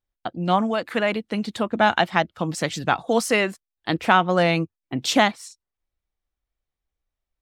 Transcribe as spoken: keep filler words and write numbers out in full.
non-work related thing to talk about. I've had conversations about horses and traveling and chess.